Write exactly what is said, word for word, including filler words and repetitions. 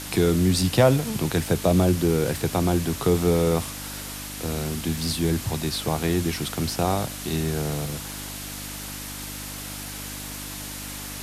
musicale, donc elle fait pas mal de, elle fait pas mal de covers, euh, de visuels pour des soirées, des choses comme ça, et euh,